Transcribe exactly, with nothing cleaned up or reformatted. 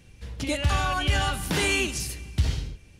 Get on your feet.